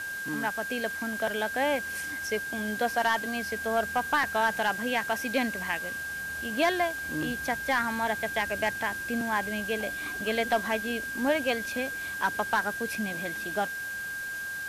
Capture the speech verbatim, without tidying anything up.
हमरा पति ले फोन करलकै से दोसर आदमी से तोहर पापा का तोरा भैया का एक्सीडेंट भए गेल ई गेले ई चाचा हमारा चाचा के बेटा तीनों आदमी गेले गेले तो भाईजी मर गेल छे आ पापा का कुछ नहीं भेल छी।